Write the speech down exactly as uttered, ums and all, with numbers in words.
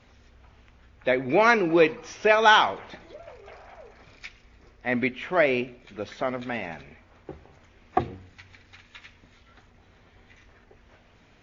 that one would sell out and betray the Son of Man.